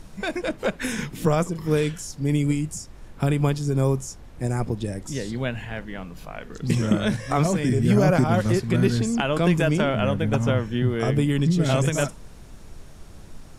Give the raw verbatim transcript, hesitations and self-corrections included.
Frosted Flakes, Mini Wheats, Honey Bunches and Oats, and Apple Jacks. Yeah, you went heavy on the fibers. Yeah. I'm saying if you had a heart condition, I don't think that's our. I don't think that's our view. I bet you're in the. I don't think that's.